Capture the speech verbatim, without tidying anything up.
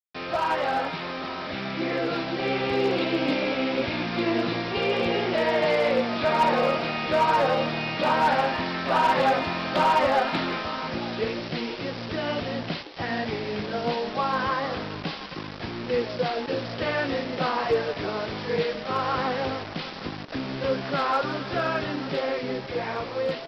Fire, you need to need a trial, trial, fire, fire, fire. They see you standing and you know why. Misunderstanding by a country mile. The crowd will turn and tear you down with